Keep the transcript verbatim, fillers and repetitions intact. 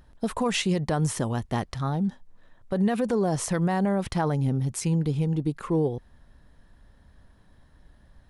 Of course she had done so at that time, but nevertheless her manner of telling him had seemed to him to be cruel.